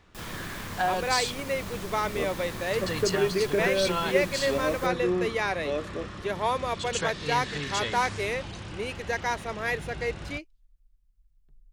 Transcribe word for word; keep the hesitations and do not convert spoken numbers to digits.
हमरा ई नहीं बुझबा में अबैत अछि बैंक एक नहीं मानबा लेल तैयार अछि जे हम अपन बच्चाक खाता के नीक जकाँ सम्हारि सकैत छी।